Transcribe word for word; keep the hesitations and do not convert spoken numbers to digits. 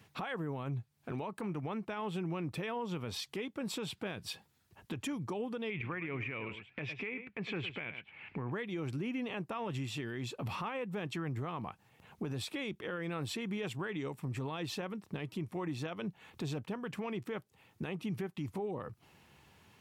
Hi, everyone, and welcome to one thousand one Tales of Escape and Suspense, the two Golden Age radio shows, Escape and Suspense, were radio's leading anthology series of high adventure and drama, with Escape airing on C B S Radio from July seventh, nineteen forty-seven to September twenty-fifth, nineteen fifty-four.